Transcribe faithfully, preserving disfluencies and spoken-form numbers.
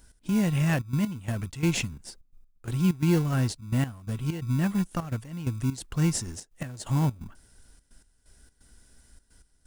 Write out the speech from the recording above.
He had had many habitations, but he realized now that he had never thought of any of these places as home.